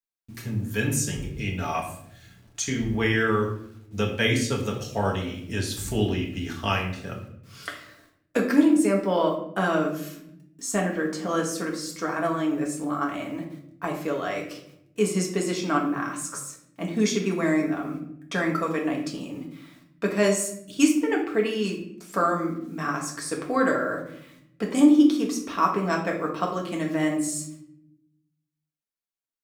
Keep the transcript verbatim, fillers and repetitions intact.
convincing enough to where the base of the party is fully behind him. A good example of Senator Tillis sort of straddling this line, I feel like, is his position on masks and who should be wearing them during COVID nineteen. Because he's been a pretty firm mask supporter, but then he keeps popping up at Republican events